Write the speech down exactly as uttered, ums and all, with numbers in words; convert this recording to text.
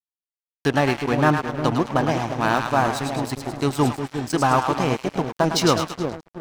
Từ nay đến cuối năm, tổng mức bán lẻ hàng hóa và doanh thu dịch vụ tiêu dùng dự báo có thể tiếp tục tăng trưởng.